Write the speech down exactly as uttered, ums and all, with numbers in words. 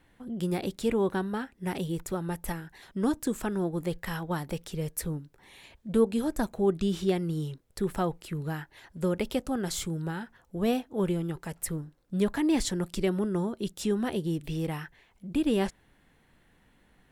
nginya ĩkĩrũgama na ĩgĩtua mata, no Tufa no gũtheka wathekire tu. Ndũngĩhota kũndihia niĩ, Tufa ũkiuga, thondeketwo na cuma, we ũrĩ o nyoka tu. Nyoka nĩ aconokire mũno, ikiuma ĩgĩthiĩra, ndĩrĩ